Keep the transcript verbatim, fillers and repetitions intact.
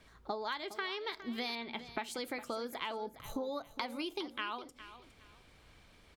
A lot of time, then, especially for clothes, I will pull everything out